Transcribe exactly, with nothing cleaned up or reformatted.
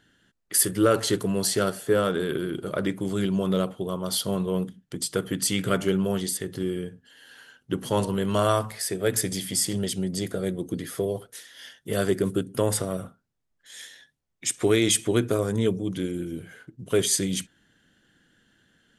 C'est de là que j'ai commencé à faire, euh, à découvrir le monde de la programmation. Donc, petit à petit, graduellement, j'essaie de, de prendre mes marques. C'est vrai que c'est difficile, mais je me dis qu'avec beaucoup d'efforts et avec un peu de temps, ça, je pourrais, je pourrais parvenir au bout de, bref, c'est,